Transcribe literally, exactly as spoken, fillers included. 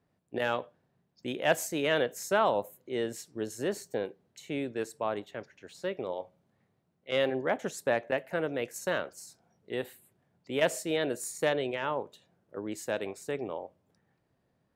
Now, the S C N itself is resistant to this body temperature signal, and in retrospect, that kind of makes sense. If the S C N is sending out a resetting signal,